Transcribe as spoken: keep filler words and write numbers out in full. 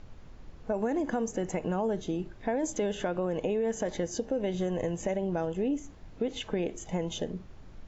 But when it comes to technology, parents still struggle in areas such as supervision and setting boundaries, which creates tension.